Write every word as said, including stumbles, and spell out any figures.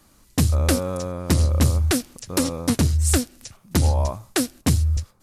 Äh, äh, boah.